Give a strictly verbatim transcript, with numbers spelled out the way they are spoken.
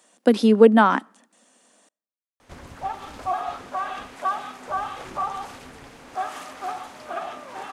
but he would not.